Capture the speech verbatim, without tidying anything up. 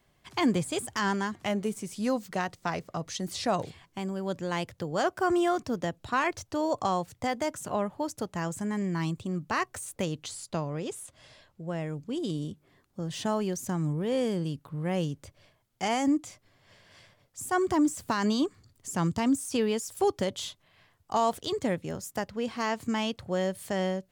And this is Anna. And this is You've Got Five Options show. And we would like to welcome you to the part two of TEDx Aarhus twenty nineteen Backstage Stories, where we will show you some really great and sometimes funny, sometimes serious footage of interviews that we have made with uh,